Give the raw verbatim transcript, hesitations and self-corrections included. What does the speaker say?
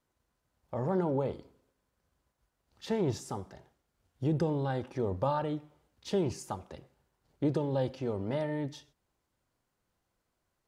Run away. Change something. You don't like your body, change something. You don't like your marriage,